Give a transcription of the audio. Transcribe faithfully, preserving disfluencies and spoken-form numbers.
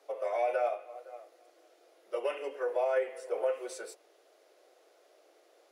Ta'ala, the one who provides, the one who sustains.